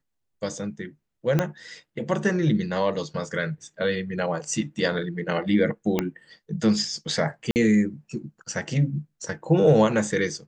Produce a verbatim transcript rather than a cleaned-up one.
bastante buena. Y aparte han eliminado a los más grandes. Han eliminado al City, han eliminado al Liverpool. Entonces, o sea, ¿qué, qué- o sea, qué- o sea, ¿cómo van a hacer eso?